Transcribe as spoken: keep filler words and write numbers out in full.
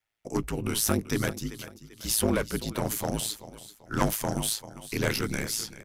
autour de cinq thématiques qui sont la petite enfance, l'enfance et la jeunesse.